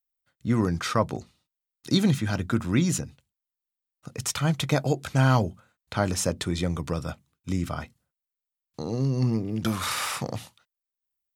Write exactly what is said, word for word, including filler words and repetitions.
You were in trouble, even if you had a good reason. It's time to get up now, Tyler said to his younger brother, Levi.